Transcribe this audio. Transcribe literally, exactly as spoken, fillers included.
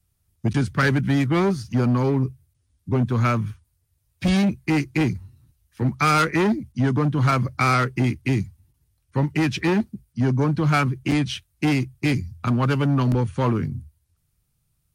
which is private vehicles, you're now going to have P A A. From R A, you're going to have R A A. From H A, you're going to have H A A, and whatever number following.